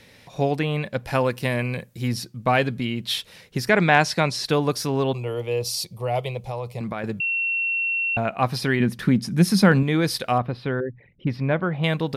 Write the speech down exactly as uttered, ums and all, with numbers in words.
holding a pelican. He's by the beach. He's got a mask on, still looks a little nervous, grabbing the pelican by the beach. Uh, Officer Edith tweets, "This is our newest officer. He's never handled